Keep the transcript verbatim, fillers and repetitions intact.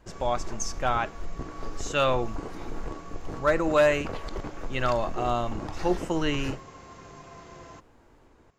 It's Boston Scott. So right away, you know, um, hopefully